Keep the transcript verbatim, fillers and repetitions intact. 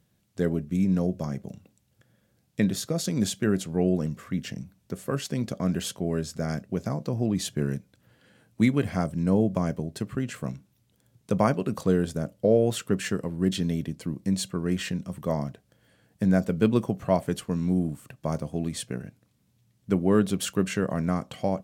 there would be no Bible. In discussing the Spirit's role in preaching, the first thing to underscore is that without the Holy Spirit, we would have no Bible to preach from. The Bible declares that all Scripture originated through inspiration of God, and that the biblical prophets were moved by the Holy Spirit. The words of Scripture are not taught